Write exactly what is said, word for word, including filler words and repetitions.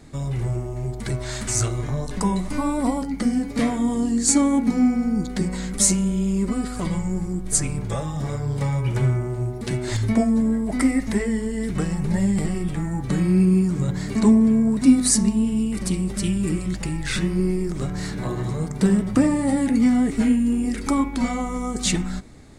Забути, закохати та й забути, всі ви хлопці баламути. Поки тебе не любила, тоді в світі тільки жила, а тепер я гірко плачу.